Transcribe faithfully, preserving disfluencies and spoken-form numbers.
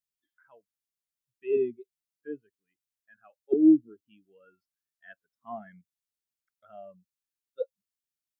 how big physically and how over he was at the time. Um, the,